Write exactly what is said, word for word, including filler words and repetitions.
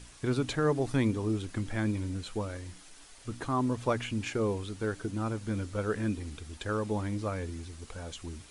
It is a terrible thing to lose a companion in this way, but calm reflection shows that there could not have been a better ending to the terrible anxieties of the past week.